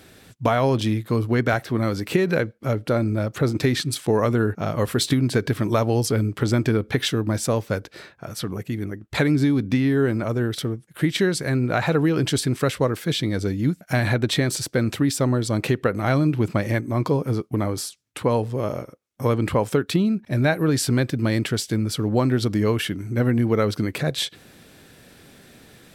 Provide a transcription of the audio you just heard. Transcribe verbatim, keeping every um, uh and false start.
Biology goes way back to when I was a kid. I've, I've done uh, presentations for other uh, or for students at different levels and presented a picture of myself at uh, sort of like even like petting zoo with deer and other sort of creatures. And I had a real interest in freshwater fishing as a youth. I had the chance to spend three summers on Cape Breton Island with my aunt and uncle as when I was twelve, uh, eleven, twelve, thirteen. And that really cemented my interest in the sort of wonders of the ocean. Never knew what I was going to catch.